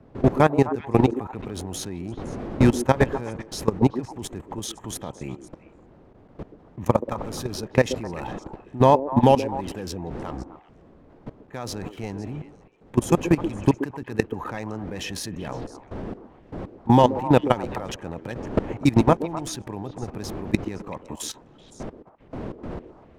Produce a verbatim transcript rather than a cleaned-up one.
Уханията проникваха през носа й и оставяха сладникав послевкус в устата й. Вратата се заклещила, но можем да излезем оттам, каза Хенри, посочвайки дупката, където Хайман беше седял. Монти направи крачка напред и внимателно се промъкна през пробития корпус.